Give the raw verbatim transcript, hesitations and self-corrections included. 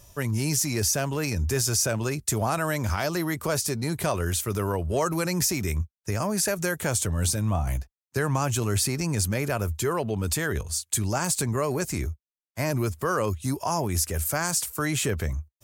Bring easy assembly and disassembly to honoring highly requested new colors for their award-winning seating. They always have their customers in mind. Their modular seating is made out of durable materials to last and grow with you. And with Burrow, you always get fast, free shipping.